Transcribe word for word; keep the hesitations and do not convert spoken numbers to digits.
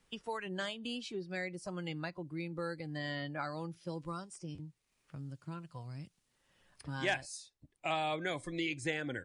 eighty-four to ninety, she was married to someone named Michael Greenberg, and then our own Phil Bronstein from the Chronicle, right? Uh, yes. Uh, no, from the Examiner.